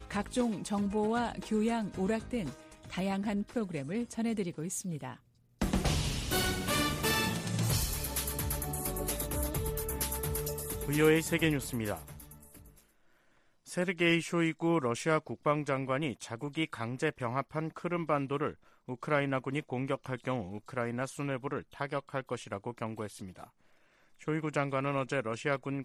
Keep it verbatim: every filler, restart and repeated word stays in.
각종 정보와 교양, 오락 등 다양한 프로그램을 전해드리고 있습니다. 브이오에이 세계뉴스입니다. 세르게이 쇼이구 러시아 국방장관이 자국이 강제 병합한 크림반도를 우크라이나군이 공격할 경우 우크라이나 수뇌부를 타격할 것이라고 경고했습니다. 쇼이구 장관은 어제 러시아군